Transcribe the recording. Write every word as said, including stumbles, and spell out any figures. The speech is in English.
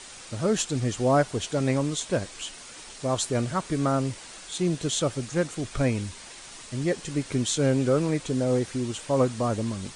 The host and his wife were standing on the steps, whilst the unhappy man seemed to suffer dreadful pain, and yet to be concerned only to know if he was followed by the monk.